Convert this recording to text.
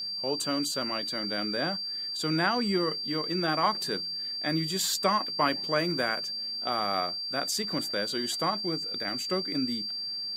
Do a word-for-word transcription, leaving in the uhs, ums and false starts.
whole tone, semitone down there. So now you're you're in that octave, and you just start by playing that uh, that sequence there. So you start with a downstroke in the